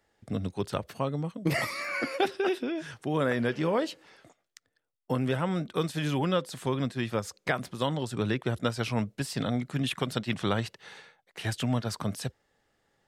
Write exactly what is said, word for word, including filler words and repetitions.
noch eine kurze Abfrage machen. Woran erinnert ihr euch? Und wir haben uns für diese hundertste Folge natürlich was ganz Besonderes überlegt. Wir hatten das ja schon ein bisschen angekündigt. Konstantin, vielleicht erklärst du mal das Konzept